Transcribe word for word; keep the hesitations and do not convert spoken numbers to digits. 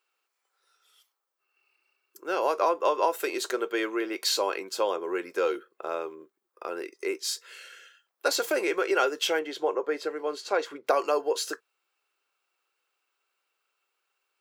No, I, I, I think it's going to be a really exciting time. I really do. Um, and it, it's that's the thing. It, you know, the changes might not be to everyone's taste. We don't know what's to